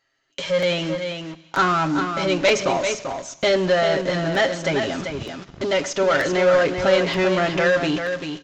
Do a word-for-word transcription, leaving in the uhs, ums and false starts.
hitting um, um hitting baseballs, hitting baseballs in the in the, in the Met Stadium, Met Stadium next door, and they were like playing home run derby.